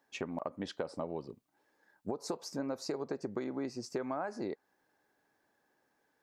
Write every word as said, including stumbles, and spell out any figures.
чем от мешка с навозом. Вот, собственно, все вот эти боевые системы Азии,